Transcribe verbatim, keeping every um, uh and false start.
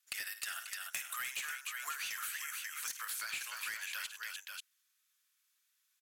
Get it done. At Grainger, we're here for you with professional grade industrial.